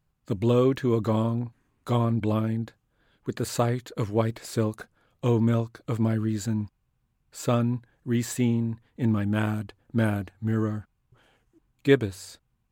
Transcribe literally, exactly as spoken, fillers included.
The blow to a gong, gone blind, with the sight of white silk, O milk of my reason, sun re-seen in my mad, mad mirror. Gibbous,